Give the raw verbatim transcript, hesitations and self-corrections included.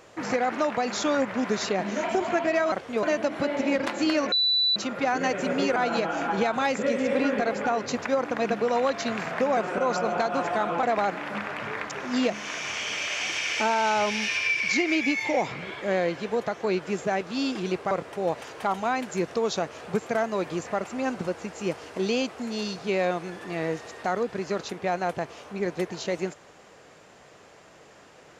Все равно большое будущее. Собственно говоря, партнер это подтвердил. В чемпионате мира ямайских спринтеров стал четвертым. Это было очень здорово в прошлом году в Кампарова. И э, Джимми Вико, э, его такой визави или пар по команде, тоже быстроногий спортсмен, двадцатилетний, э, э, второй призер чемпионата мира две тысячи одиннадцатого.